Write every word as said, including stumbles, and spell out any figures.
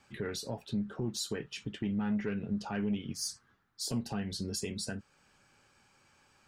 speakers often code switch between Mandarin and Taiwanese, sometimes in the same sentence.